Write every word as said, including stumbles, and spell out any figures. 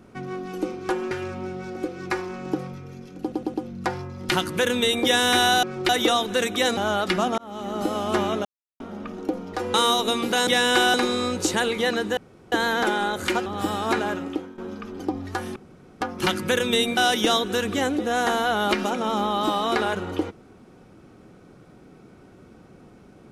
Taqdir menga yog'dirgan balolar, og'imdan chalganida xatolar. Taqdir menga yog'dirganda balolar,